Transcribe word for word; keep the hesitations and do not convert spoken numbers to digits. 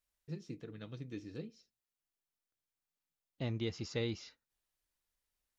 Si terminamos en dieciséis. En dieciséis.